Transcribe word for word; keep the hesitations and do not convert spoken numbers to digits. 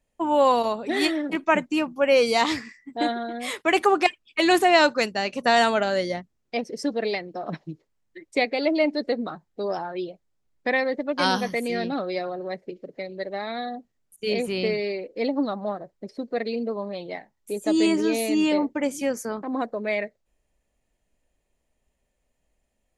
Bobo, y él partió por ella. Ajá. Pero es como que él no se había dado cuenta de que estaba enamorado de ella. Es súper lento. Si aquel es lento, este es más, todavía. Pero a veces porque nunca ha Ah, tenido sí, novia o algo así, porque en verdad, sí, sí. este, él es un amor, es súper lindo con ella, y está Sí, eso sí es un pendiente, precioso. vamos a comer.